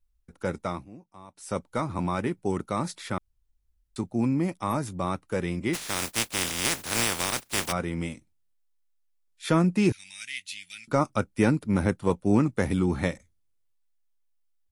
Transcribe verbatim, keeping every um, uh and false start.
करता हूँ आप सबका हमारे पॉडकास्ट सुकून में। आज बात करेंगे शांति के लिए धन्यवाद के बारे में। शांति हमारे जीवन का अत्यंत महत्वपूर्ण पहलू है।